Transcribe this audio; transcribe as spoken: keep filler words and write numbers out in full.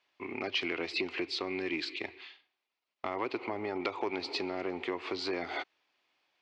начали расти инфляционные риски. А в этот момент доходности на рынке ОФЗ